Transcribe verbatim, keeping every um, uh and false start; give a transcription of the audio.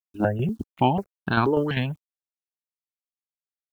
Aí, pô, é longe, hein?